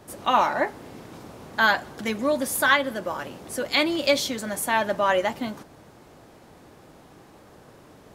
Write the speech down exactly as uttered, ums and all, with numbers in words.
are, uh, they rule the side of the body. So any issues on the side of the body, that can include